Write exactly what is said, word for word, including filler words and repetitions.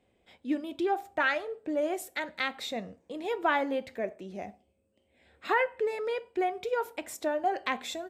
Unity of time, place and action इन्हें violet करती है। हर प्ले में प्लेंटी ऑफ एक्सटर्नल एक्शन